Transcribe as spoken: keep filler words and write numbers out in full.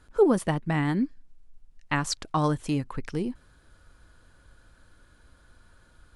"Who was that man?" asked Alethea quickly.